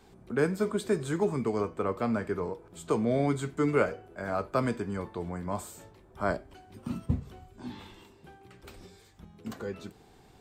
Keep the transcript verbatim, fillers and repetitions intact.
連続してじゅうごふんとかだったらわかんないけど、ちょっともうじゅっぷんぐらい、えー、温めてみようと思います。はい。一回じゅっ